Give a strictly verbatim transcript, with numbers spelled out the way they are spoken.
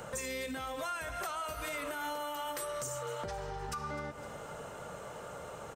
দিন আমায় পাবি না।